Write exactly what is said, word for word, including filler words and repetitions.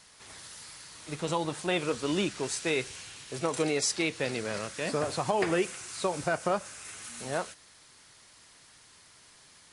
because all the flavour of the leek will stay. It's not going to escape anywhere, OK? So that's a whole leek, salt and pepper. Yep.